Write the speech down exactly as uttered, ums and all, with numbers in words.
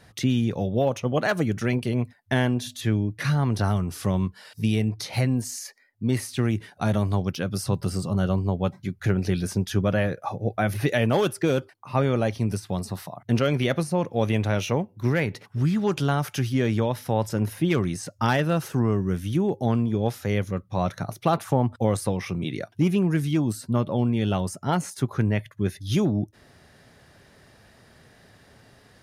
tea or water, whatever you're drinking, and to calm down from the intense mystery. I don't know which episode this is on. I don't know what you currently listen to, but I I, I know it's good. How you're liking this one so far? Enjoying the episode or the entire show? Great. We would love to hear your thoughts and theories, either through a review on your favorite podcast platform or social media. Leaving reviews not only allows us to connect with you,